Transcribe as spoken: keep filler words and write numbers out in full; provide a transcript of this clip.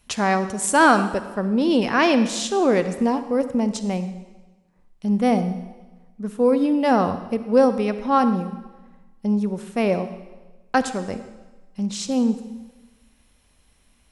Trial to some, but for me, I am sure it is not worth mentioning. And then, before you know, it will be upon you, and you will fail, utterly and shamefully.